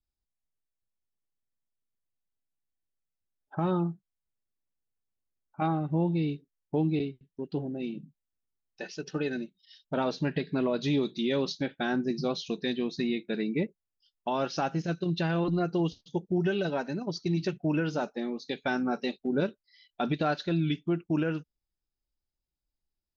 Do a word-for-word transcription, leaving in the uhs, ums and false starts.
हाँ हाँ, होंगे ही, होंगे ही, वो तो होना ही है। ऐसे थोड़ी ना नहीं। पर हाँ, उसमें टेक्नोलॉजी होती है, उसमें फैंस एग्जॉस्ट होते हैं जो उसे ये करेंगे। और साथ ही साथ तुम चाहो ना तो उसको कूलर लगा देना, उसके नीचे कूलर्स आते हैं, उसके फैन आते हैं, कूलर। अभी तो आजकल लिक्विड कूलर